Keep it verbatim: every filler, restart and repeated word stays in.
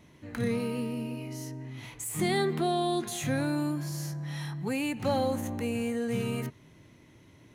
Breeze, simple truths we both believe.